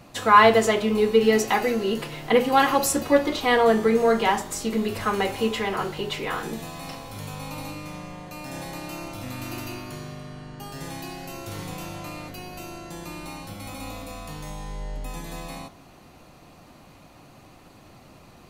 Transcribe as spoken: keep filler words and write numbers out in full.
Subscribe as I do new videos every week, and if you want to help support the channel and bring more guests, you can become my patron on Patreon.